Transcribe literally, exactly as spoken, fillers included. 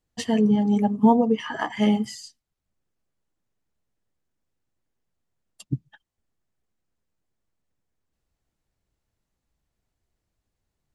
فشل يعني لما هو ما بيحققهاش.